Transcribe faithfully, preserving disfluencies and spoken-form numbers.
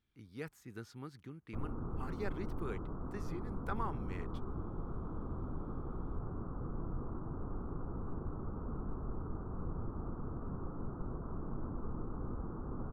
یتھ سیزنس منٛز گِیُنٛد ٹیمن واریاہ رٕتۍ پٲٹھۍ تہٕ زینِن تمام میچ۔